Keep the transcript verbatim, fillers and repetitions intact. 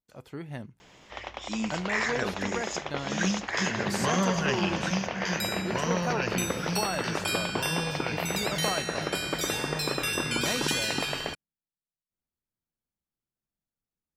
uh, through him. He's and may well to recognize the set of rules which will help you acquire this drug if you abide by them. You may say,